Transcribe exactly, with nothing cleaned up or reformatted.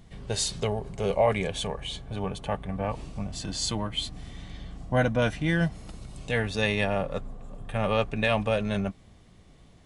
This the the audio source is what it's talking about when it says source. Right above here, there's a, uh, a kind of up and down button and a